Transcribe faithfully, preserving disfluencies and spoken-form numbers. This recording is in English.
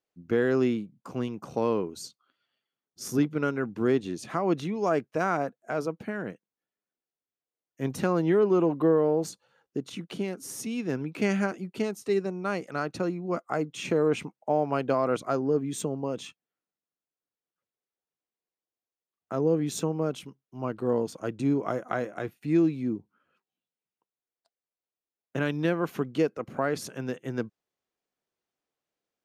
barely clean clothes, sleeping under bridges. How would you like that as a parent? And telling your little girls that you can't see them, you can't have, you can't stay the night. And I tell you what, I cherish all my daughters. I love you so much. I love you so much, my girls. I do. I, I, I feel you. And I never forget the price and the and the